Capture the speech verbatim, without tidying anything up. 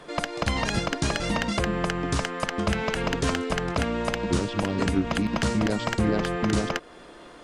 Yes, my energy, yes, yes, yes.